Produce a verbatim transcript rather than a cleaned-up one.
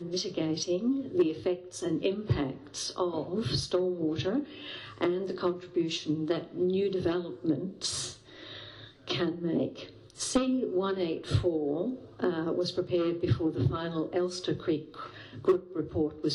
mitigating the effects and impacts of stormwater and the contribution that new developments can make. C one eighty-four uh, was prepared before the final Elster Creek Group report was